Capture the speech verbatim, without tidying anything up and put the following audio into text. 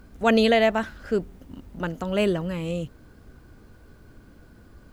วันนี้เลยได้ปะคือมันต้องเล่นแล้วไง